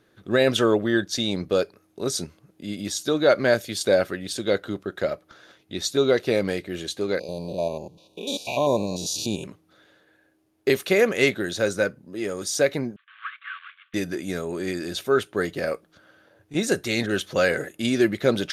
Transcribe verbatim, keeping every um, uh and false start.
The Rams are a weird team, but listen, you, you still got Matthew Stafford, you still got Cooper Kupp, you still got Cam Akers, you still got on the team. If Cam Akers has that, you know, second, did you know his first breakout, he's a dangerous player. He either becomes a